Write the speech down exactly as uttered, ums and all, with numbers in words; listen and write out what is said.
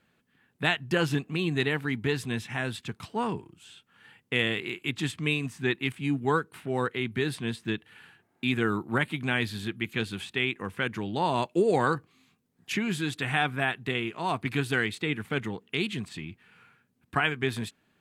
That doesn't mean that every business has to close. It just means that if you work for a business that either recognizes it because of state or federal law or chooses to have that day off because they're a state or federal agency, private business